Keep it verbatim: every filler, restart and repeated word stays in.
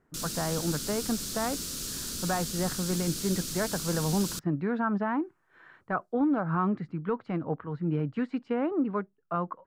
Partijen ondertekent de tijd, waarbij ze zeggen we willen in twintig dertig willen we honderd procent duurzaam zijn. Daaronder hangt dus die blockchain oplossing, die heet Juicy Chain. Die wordt ook